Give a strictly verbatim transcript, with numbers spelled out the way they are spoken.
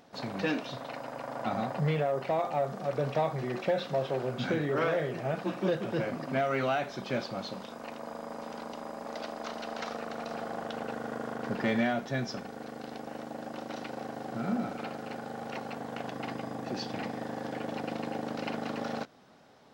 Temps. Uh-huh. You mean I were talk I've, I've been talking to your chest muscles instead of your brain, huh? Okay. Now relax the chest muscles. Okay, now tense them. Ah. Interesting.